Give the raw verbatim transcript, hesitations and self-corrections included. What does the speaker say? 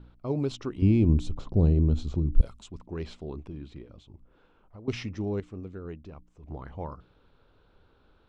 "Oh, Mister Eames," exclaimed Missus Lupex with graceful enthusiasm, "I wish you joy from the very depth of my heart."